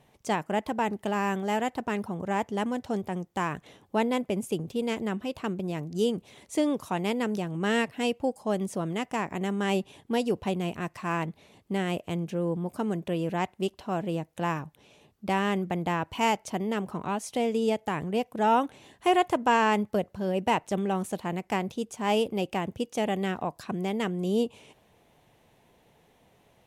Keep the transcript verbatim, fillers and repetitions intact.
จากรัฐบาลกลางและรัฐบาลของรัฐและมณฑลต่างๆว่านั่นเป็นสิ่งที่แนะนำให้ทำเป็นอย่างยิ่งซึ่งขอแนะนำอย่างมากให้ผู้คนสวมหน้ากากอนามัยเมื่ออยู่ภายในอาคารนายแอนดรูว์มุขมนตรีรัฐวิกตอเรียกล่าวด้านบรรดาแพทย์ชั้นนำของออสเตรเลียต่างเรียกร้องให้รัฐบาลเปิดเผยแบบจำลองสถานการณ์ที่ใช้ในการพิจารณาออกคำแนะนำนี้